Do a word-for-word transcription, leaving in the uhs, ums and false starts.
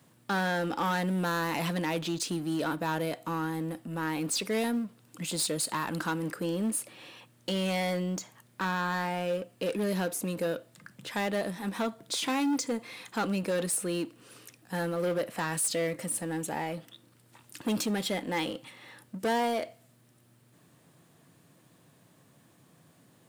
um, on my, I have an I G T V about it on my Instagram, which is just at Uncommon Queens, and I, it really helps me go, try to, I'm help, trying to help me go to sleep um, a little bit faster, because sometimes I think too much at night. But